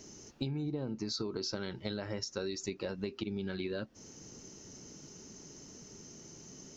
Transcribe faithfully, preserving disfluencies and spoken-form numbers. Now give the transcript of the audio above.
inmigrantes sobresalen en las estadísticas de criminalidad.